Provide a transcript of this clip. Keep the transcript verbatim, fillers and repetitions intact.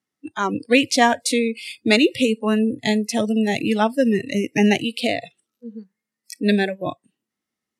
um, reach out to many people and, and tell them that you love them and, and that you care, mm-hmm. no matter what.